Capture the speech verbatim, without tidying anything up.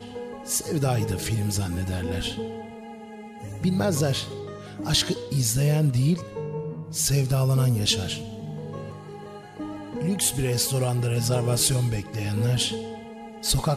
Sevdayı da film zannederler. Bilmezler, aşkı izleyen değil, sevdalanan yaşar. Lüks bir restoranda rezervasyon bekleyenler, sokak